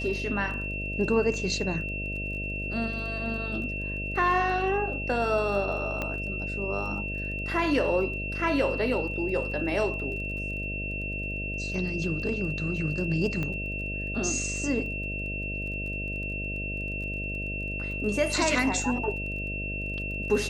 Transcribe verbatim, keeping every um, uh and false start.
提示吗？你给我个提示吧。嗯，它的怎么说？它有它有的有毒，有的没有毒。天哪，有的有毒，有的没毒。嗯，是。你先猜一猜。不是。